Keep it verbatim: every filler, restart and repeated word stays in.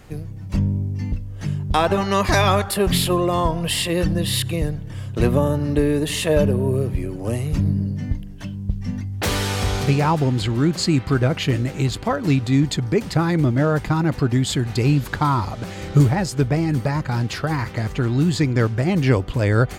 I don't know how it took so long to shed this skin, live under the shadow of your wings. The album's rootsy production is partly due to big-time Americana producer Dave Cobb, who has the band back on track after losing their banjo player